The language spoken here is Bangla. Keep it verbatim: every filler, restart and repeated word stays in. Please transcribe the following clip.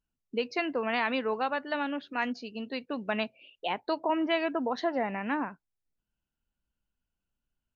দেখছেন তো, মানে আমি রোগা পাতলা মানুষ মানছি, কিন্তু একটু মানে এত কম জায়গায় তো বসা যায় না না।